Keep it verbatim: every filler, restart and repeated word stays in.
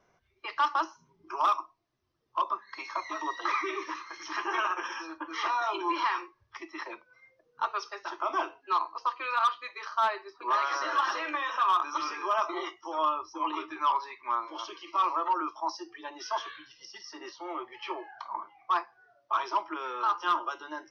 في قفص جوار هوب كيخاف يغلط يفهم كي تخاف هذا سبيس سي با مال نو باسكو كي نعرفش دي خاي دي trucs voilà pour pour les côtés nordiques moi pour ceux qui parlent vraiment le français depuis la naissance le plus difficile c'est les sons gutturaux ouais par exemple tiens on va donner un